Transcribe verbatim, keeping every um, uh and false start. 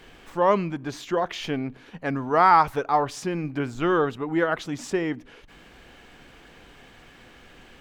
from the destruction and wrath that our sin deserves, but we are actually saved